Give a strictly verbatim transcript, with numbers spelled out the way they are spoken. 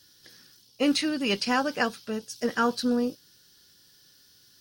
into the Italic alphabets and ultimately